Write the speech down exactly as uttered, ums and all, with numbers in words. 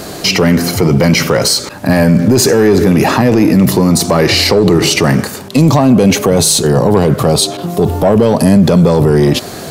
strength for the bench press. And this area is going to be highly influenced by shoulder strength. Incline bench press or overhead press, both barbell and dumbbell variation.